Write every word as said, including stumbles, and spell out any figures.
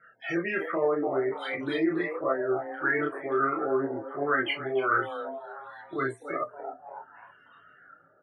Heavier crawling weights may require three and a quarter or even four inch bores with uh,